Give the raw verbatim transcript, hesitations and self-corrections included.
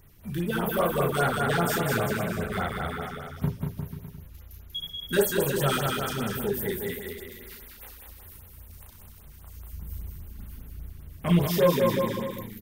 Dünyalarda yansımalarına Let's go to John twenty-four fifty. I'm going to show you